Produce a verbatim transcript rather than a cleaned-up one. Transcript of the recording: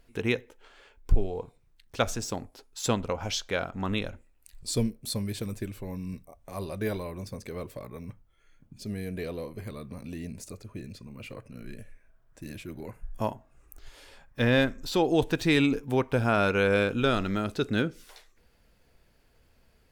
på klassiskt sånt söndra och härska maner. Som, som vi känner till från alla delar av den svenska välfärden, som är ju en del av hela den här lean-strategin som de har kört nu i tio till tjugo år. Ja. Eh, så åter till vårt det här eh, lönemötet nu.